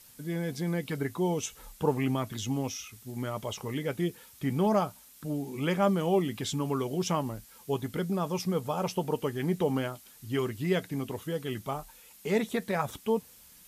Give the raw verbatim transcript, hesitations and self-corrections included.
Έτσι είναι κεντρικός προβληματισμός που με απασχολεί, γιατί την ώρα που λέγαμε όλοι και συνομολογούσαμε ότι πρέπει να δώσουμε βάρος στον πρωτογενή τομέα, γεωργία, κτηνοτροφία κλπ, έρχεται αυτό